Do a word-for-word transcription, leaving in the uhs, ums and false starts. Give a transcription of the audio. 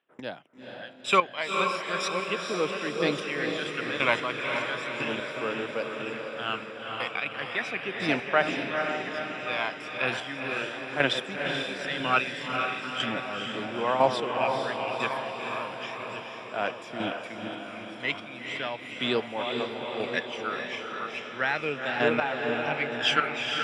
Yeah. So I, let's let's get to those three things here in just a minute. I'd like to discuss them a little bit further, but um, I, I I guess I get the impression that as you were kind of speaking to the same audience in the original article, you are also offering a different approach uh, to to making yourself feel more comfortable at church, rather than having the church